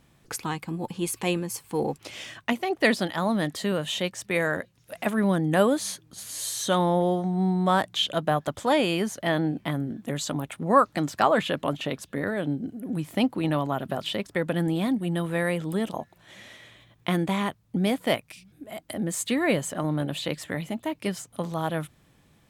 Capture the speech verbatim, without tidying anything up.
looks like and what he's famous for. I think there's an element, too, of Shakespeare. Everyone knows so much about the plays, and, and there's so much work and scholarship on Shakespeare, and we think we know a lot about Shakespeare, but in the end, we know very little. And that mythic, mysterious element of Shakespeare, I think that gives a lot of